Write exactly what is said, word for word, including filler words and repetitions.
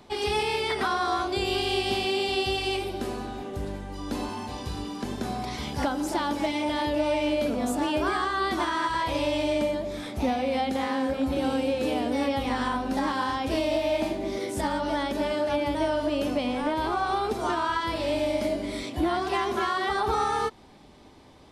Comme ça fait la gloire, nous sommes là et yo yo na yo yo yo yo na et ça va nous et nous vivre.